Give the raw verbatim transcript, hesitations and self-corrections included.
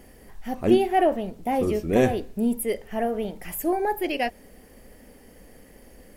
ハッピーハロウィンだいじゅっかい、ね、新津ハロウィン仮装祭りが